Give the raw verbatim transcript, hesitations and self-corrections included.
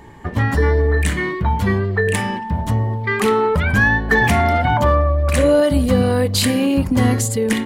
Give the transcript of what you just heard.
Put your cheek next to